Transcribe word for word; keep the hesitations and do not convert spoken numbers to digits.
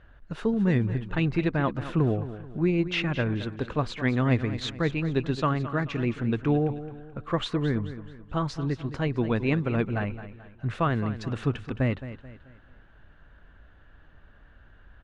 The full moon had painted about the floor weird shadows of the clustering ivy, spreading the design gradually from the door, across the room, past the little table where the envelope lay, and finally to the foot of the bed.